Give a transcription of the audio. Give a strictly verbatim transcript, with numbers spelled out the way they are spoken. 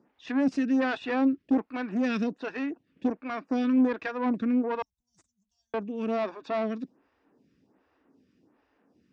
Şveçiyada yaşayan Türkmen siyasetçisi, Türkmenistan'ın Merkezi Bankı'nın oda çağırdık.